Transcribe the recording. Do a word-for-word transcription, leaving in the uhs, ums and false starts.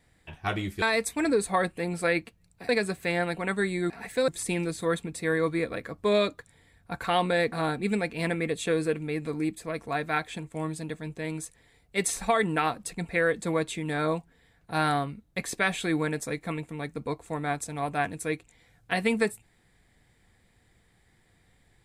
How do you feel? Uh, it's one of those hard things, like, I think as a fan, like, whenever you, I feel like I've seen the source material, be it like a book, a comic, uh, even like animated shows that have made the leap to like live action forms and different things. It's hard not to compare it to what you know, um, especially when it's like coming from like the book formats and all that. And it's like, I think that's